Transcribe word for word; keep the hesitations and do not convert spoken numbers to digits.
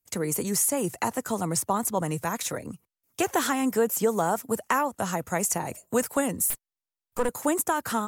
factories that use safe, ethical, and responsible manufacturing. Get the high-end goods you'll love without the high price tag with Quince. Go to quince dot com